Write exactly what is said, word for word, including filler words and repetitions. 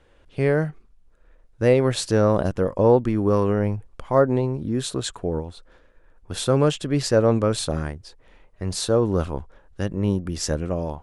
Here they were still at their old bewildering, pardoning, useless quarrels, with so much to be said on both sides, and so little that need be said at all.